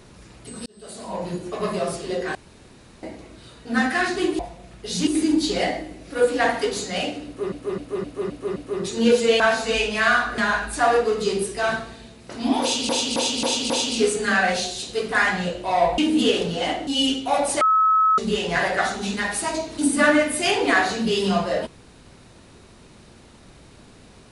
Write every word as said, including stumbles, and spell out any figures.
Tylko to są obowiązki lekarzy. Na każdej wizycie profilaktycznej, prócz mierzenia na całego dziecka, musi, musi, musi, musi się znaleźć pytanie o żywienie i ocenę żywienia. Lekarz musi napisać i zalecenia żywieniowe.